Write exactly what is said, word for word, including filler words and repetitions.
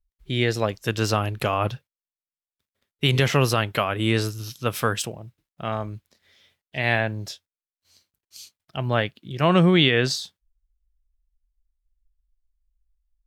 He is like the design god. The industrial design god. He is the first one. Um, and I'm like, you don't know who he is.